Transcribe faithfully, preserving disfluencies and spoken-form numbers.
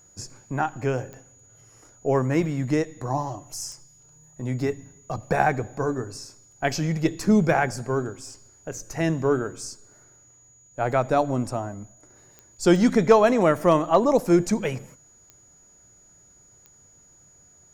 not good. Or maybe you get Brahms and you get a bag of burgers. Actually, you'd get two bags of burgers. That's ten burgers. I got that one time. So you could go anywhere from a little food to a